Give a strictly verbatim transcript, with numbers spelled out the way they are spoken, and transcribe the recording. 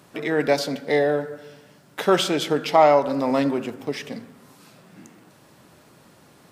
iridescent hair, curses her child in the language of Pushkin.